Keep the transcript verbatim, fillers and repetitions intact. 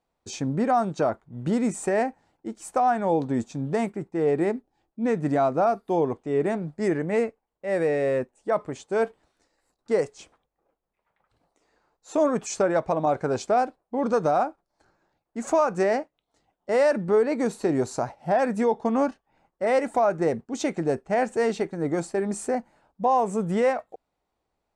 Şimdi bir ancak bir ise ikisi de aynı olduğu için denklik değerim nedir ya da doğruluk değerim bir mi? Evet, yapıştır. Geç. Son rütuşlar yapalım arkadaşlar. Burada da ifade eğer böyle gösteriyorsa her diye okunur. Eğer ifade bu şekilde ters E şeklinde gösterilmişse bazı diye